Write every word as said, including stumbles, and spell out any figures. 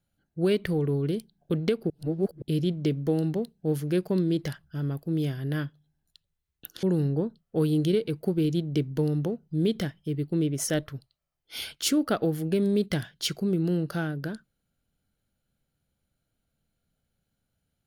weetooloole odde ku mubuku eridde ebbombo ovugeko mita amakumi ana. Mulungo oyingire ekkubo eridde ebbombo mita ebikumi bisatu. Kyuka ovuge mita kikumi mu nkaaga